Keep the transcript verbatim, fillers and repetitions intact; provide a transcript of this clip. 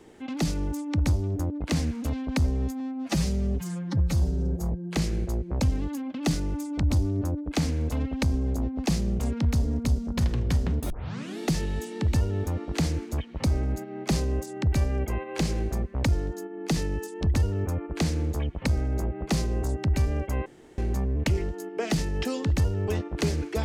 Get back to it with